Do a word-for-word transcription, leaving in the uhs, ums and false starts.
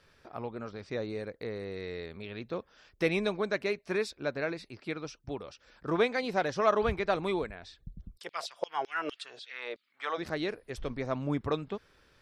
algo que nos decía ayer eh, Miguelito, teniendo en cuenta que hay tres laterales izquierdos puros. Rubén Cañizares, hola Rubén, ¿qué tal? Muy buenas. ¿Qué pasa, Juanma? Buenas noches. Eh, yo lo dije ayer, esto empieza muy pronto,